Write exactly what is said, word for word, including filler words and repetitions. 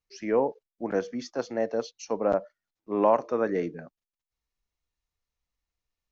unes vistes netes sobre l'Horta de Lleida.